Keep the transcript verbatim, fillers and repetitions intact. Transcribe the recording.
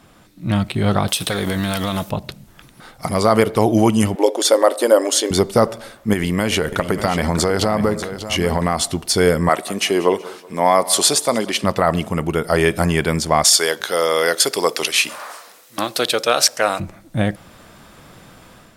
nějakého hráče, který by mě takhle napadl. A na závěr toho úvodního bloku se, Martine, musím zeptat, my víme, že kapitán je Honza Jeřábek, že jeho nástupce je Martin Čejvl, no a co se stane, když na trávníku nebude ani jeden z vás, jak, jak se tohleto řeší? No to je otázka. Jak